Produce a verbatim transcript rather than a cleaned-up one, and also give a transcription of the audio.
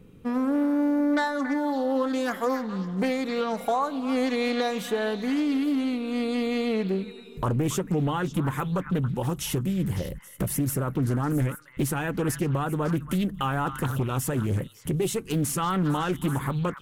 إنه لحب الخير लशदीद, और बेशक वो माल की मोहब्बत में बहुत शदीद है। तफसीर सिरातुल जनान में है। इस आयत और इसके बाद वाली तीन आयत का खुलासा यह है कि बेशक इंसान माल की मोहब्बत